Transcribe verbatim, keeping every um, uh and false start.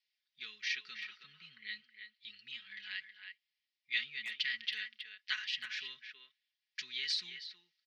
有十个麻风病人迎面而来，远远地站着，大声说：主耶稣，